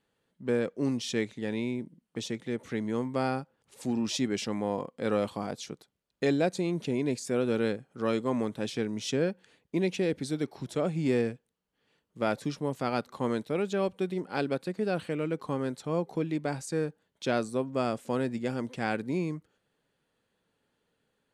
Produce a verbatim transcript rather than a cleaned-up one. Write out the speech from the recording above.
به اون شکل، یعنی به شکل پریمیوم و فروشی به شما ارائه خواهد شد. علت این که این اکسترا داره رایگان منتشر میشه اینه که اپیزود کوتاهیه و توش ما فقط کامنت ها رو جواب دادیم. البته که در خلال کامنت ها کلی بحث جذاب و فان دیگه هم کردیم.